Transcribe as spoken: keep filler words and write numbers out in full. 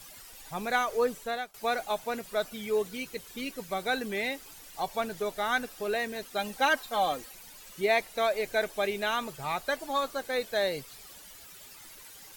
हमरा ओहि सड़क पर अपन प्रतियोगीक ठीक बगलमे अपन दोकान खोलयमे शंका छल, किएक तँ एकर परिणाम घातक भऽ सकैत अछि।